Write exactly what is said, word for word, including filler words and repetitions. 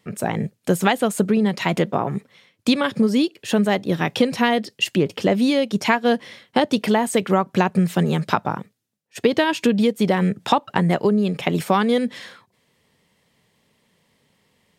sein. Das weiß auch Sabrina Teitelbaum. Die macht Musik schon seit ihrer Kindheit, spielt Klavier, Gitarre, hört die Classic-Rock-Platten von ihrem Papa. Später studiert sie dann Pop an der Uni in Kalifornien